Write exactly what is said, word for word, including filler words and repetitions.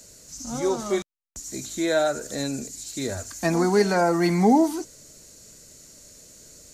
Oh. You fill here and here. And we will uh, remove